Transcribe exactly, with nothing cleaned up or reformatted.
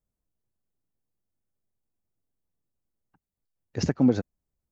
Esta conversación